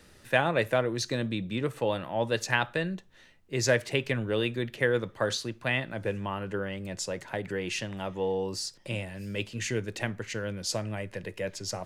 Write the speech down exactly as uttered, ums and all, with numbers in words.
found. I thought it was going to be beautiful, and all that's happened is I've taken really good care of the parsley plant. I've been monitoring its like hydration levels and making sure the temperature and the sunlight that it gets is optimal.